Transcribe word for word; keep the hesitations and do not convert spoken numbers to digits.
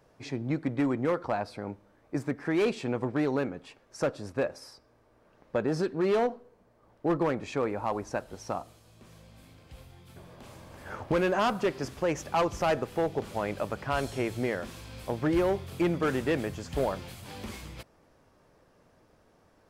you could do in your classroom is the creation of a real image, such as this. But is it real? We're going to show you how we set this up. When an object is placed outside the focal point of a concave mirror, a real inverted image is formed.